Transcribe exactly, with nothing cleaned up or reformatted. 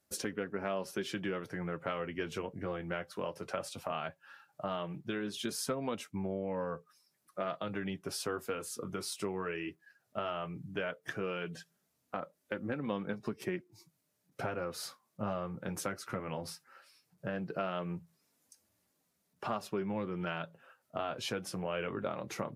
Take Back the House. They should do everything in their power to get Ghislaine Maxwell to testify. Um, there is just so much more uh, underneath the surface of this story um, that could, uh, at minimum, implicate pedos um, and sex criminals, and um, possibly more than that, uh, shed some light over Donald Trump.